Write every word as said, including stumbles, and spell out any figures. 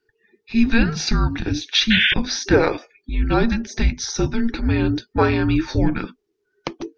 He then served as Chief of Staff, United States Southern Command, Miami, Florida.